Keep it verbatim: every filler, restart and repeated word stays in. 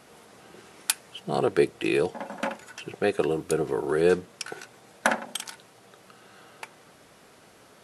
It's not a big deal. Just make a little bit of a rib.